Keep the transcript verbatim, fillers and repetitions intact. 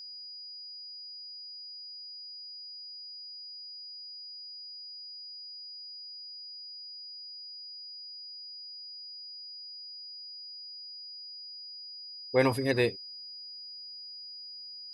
Bueno, fíjate,